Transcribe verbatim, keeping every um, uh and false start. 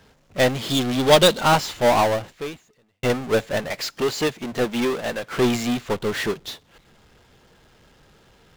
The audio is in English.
and he rewarded us for our faith in him with an exclusive interview and a crazy photo shoot.